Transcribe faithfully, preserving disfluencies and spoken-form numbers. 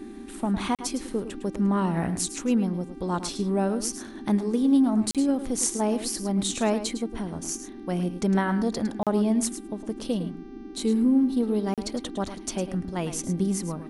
From head to foot with mire and streaming with blood he rose, and leaning on two of his slaves went straight to the palace, where he demanded an audience of the king, to whom he related what had taken place in these words.